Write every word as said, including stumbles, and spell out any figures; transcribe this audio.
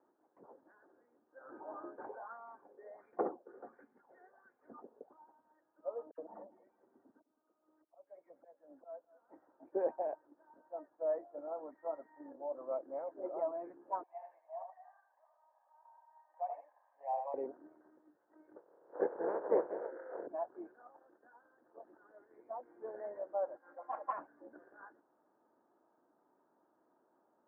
Some stage, I know we're trying to feed water right now. There you go, Evan. Come. Got him? Yeah, I got him. Matthew. That's doing it in a moment.